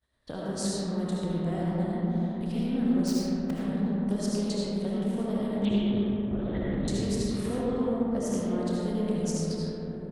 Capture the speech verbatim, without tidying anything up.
Others who went pretty bad then became nervous and thus getting fed for their energy, and used to follow as they might have been against it.